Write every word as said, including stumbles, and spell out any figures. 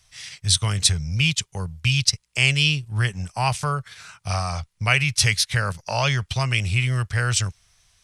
is going to meet or beat any written offer. Uh, Mighty takes care of all your plumbing, heating repairs, and